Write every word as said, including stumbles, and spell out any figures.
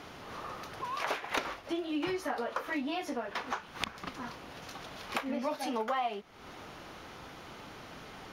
Didn't you use that like three years ago? Oh. You're rotting away.